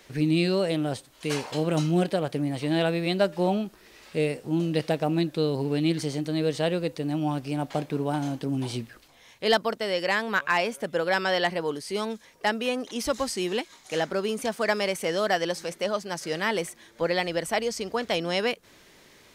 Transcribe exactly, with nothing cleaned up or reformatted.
Definido en las te, obras muertas, las terminaciones de la vivienda con eh, un destacamento juvenil sesenta aniversario que tenemos aquí en la parte urbana de nuestro municipio. El aporte de Granma a este programa de la Revolución también hizo posible que la provincia fuera merecedora de los festejos nacionales por el aniversario cincuenta y nueve